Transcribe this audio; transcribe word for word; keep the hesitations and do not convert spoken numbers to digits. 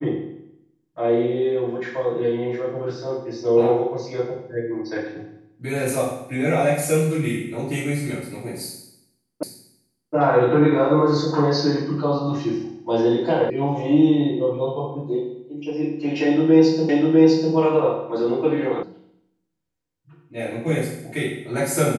Aí eu vou te falar, aí a gente vai conversando, porque senão eu não Tá. vou conseguir acompanhar aqui muito certinho. Beleza, ó. Primeiro, Alex Santos do Glee. Não tenho conhecimento, não conheço. Tá, eu tô ligado, mas eu só conheço ele por causa do FIFA. Mas ele, cara, eu vi, eu vi um bagulho dele que ele tinha, que ele tinha ido bem, essa- ido bem essa temporada lá, mas eu nunca vi jogar. É, não conheço. Ok. Alex Santos.